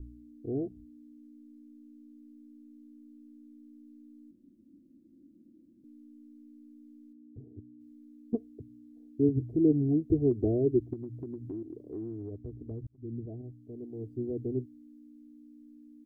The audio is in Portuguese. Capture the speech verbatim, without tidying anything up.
O Eu vi que ele é muito rodado, que ele, que ele, a parte baixa dele vai arrastando a mão assim, vai dando